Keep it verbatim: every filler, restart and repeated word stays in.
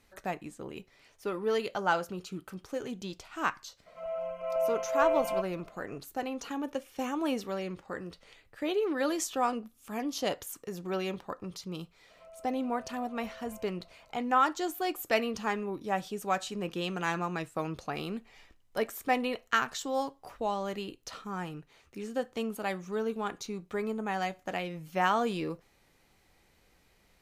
that easily. So it really allows me to completely detach. So travel is really important. Spending time with the family is really important. Creating really strong friendships is really important to me. Spending more time with my husband, and not just like spending time, yeah, he's watching the game and I'm on my phone playing. Like spending actual quality time. These are the things that I really want to bring into my life that I value.